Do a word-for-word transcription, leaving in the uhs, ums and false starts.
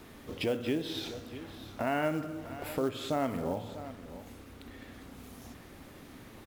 Judges and First Samuel